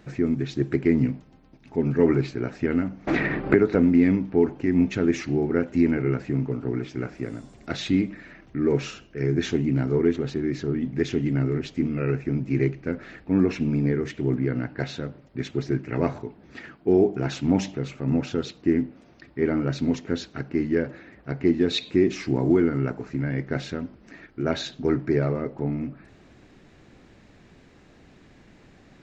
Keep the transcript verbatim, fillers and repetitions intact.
desde pequeño con Robles de la Ciana, pero también porque mucha de su obra tiene relación con Robles de la Ciana. Así, los eh, desollinadores, la serie de desollinadores tiene una relación directa con los mineros que volvían a casa después del trabajo, o las moscas famosas, que eran las moscas aquella, aquellas que su abuela en la cocina de casa las golpeaba con